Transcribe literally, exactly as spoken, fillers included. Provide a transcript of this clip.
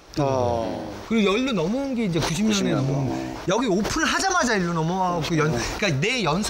어. 그리고 열로 넘어온 게 이제 구십 년에 넘어온 거. 여기 오픈을 하자마자 일로 넘어가고 연, 그러니까 내 연속